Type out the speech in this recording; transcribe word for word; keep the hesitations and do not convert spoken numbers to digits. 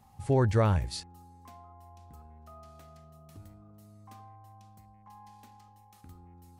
four drives.